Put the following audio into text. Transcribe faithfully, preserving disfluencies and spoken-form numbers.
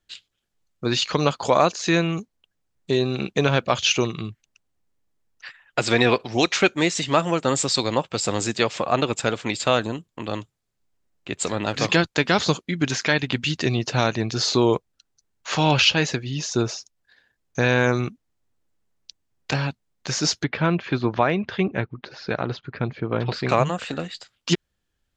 Also ich komme nach Kroatien in innerhalb acht Stunden. Also wenn ihr Roadtrip-mäßig machen wollt, dann ist das sogar noch besser. Dann seht ihr auch von- andere Teile von Italien und dann geht's dann Da, einfach. ga- da gab's noch übel das geile Gebiet in Italien. Das ist so, boah, scheiße, wie hieß das? Ähm, da, das ist bekannt für so Weintrinken. Ja gut, das ist ja alles bekannt für Weintrinken. Toskana vielleicht?